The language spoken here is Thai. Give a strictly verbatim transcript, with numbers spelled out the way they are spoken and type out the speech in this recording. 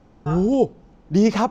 โอ้ดีครับ